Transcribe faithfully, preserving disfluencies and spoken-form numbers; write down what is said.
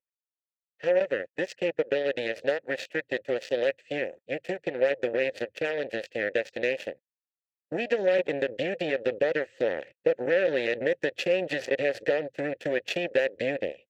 However, this capability is not restricted to a select few. You too can ride the waves of challenges to your destination. We delight in the beauty of the butterfly, but rarely admit the changes it has gone through to achieve that beauty.